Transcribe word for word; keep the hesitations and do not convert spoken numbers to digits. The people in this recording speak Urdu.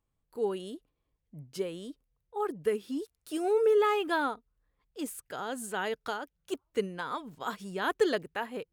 کوئی جئی اور دہی کیوں ملائے گا؟ اس کا ذائقہ کتنا واہیات لگتا ہے۔